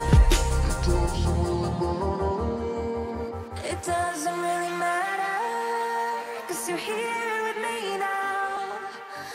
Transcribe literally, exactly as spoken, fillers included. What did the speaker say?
It doesn't really matter, 'cause you're here with me now.